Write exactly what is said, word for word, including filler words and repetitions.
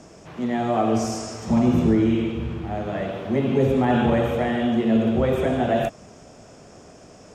You know, I was twenty-three. I like went with my boyfriend. You know, the boyfriend that I